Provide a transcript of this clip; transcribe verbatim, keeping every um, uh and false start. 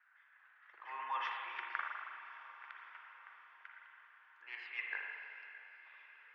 Так вы, может, видите? Здесь видно.